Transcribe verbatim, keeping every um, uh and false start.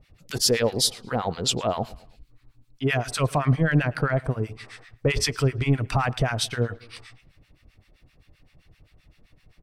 the sales realm as well. Yeah. So if I'm hearing that correctly, basically being a podcaster,